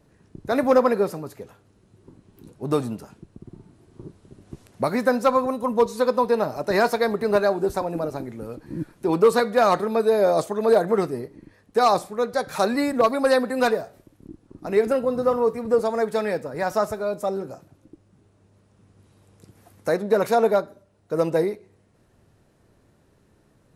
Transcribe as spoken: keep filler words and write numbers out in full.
त्यांनी पूर्णपणे गैरसमज केला उद्धवजींचा. बाकी त्यांचा बघून कोण पोहोचू शकत नव्हते ना. आता ह्या सगळ्या मिटिंग झाल्या, उद्धव साहेबांनी मला सांगितलं ते उद्धव साहेब ज्या हॉटेलमध्ये हॉस्पिटलमध्ये ॲडमिट होते त्या हॉस्पिटलच्या खाली लॉबीमध्ये मिटिंग झाल्या आणि एक जण कोणतं जाऊन होती उद्धव साहेबांना विचारून यायचा हे असं असं चाललं का? ताई तुमच्या लक्षात आलं का कदमताई?